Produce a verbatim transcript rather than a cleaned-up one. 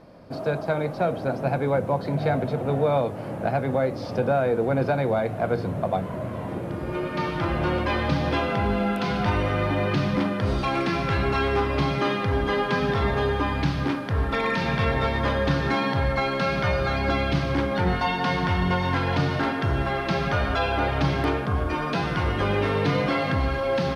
Mister Tony Tubbs, that's the heavyweight boxing championship of the world. The heavyweights today, the winners anyway, Everton. Bye-bye.